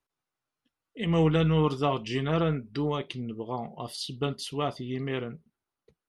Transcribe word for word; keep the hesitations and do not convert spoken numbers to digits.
Imawlan ur d aɣ-ǧǧin ara ad neddu akken nebɣa ɣef ssebba n teswiɛt n yimiren.